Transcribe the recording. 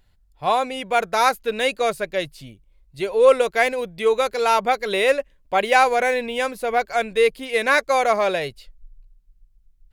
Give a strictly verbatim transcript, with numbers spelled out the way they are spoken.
हम ई बर्दाश्त नहि कऽ सकैत छी जे ओ लोकनि उद्योगक लाभक लेल पर्यावरण नियमसभक अनदेखी एना कऽ रहल अछि।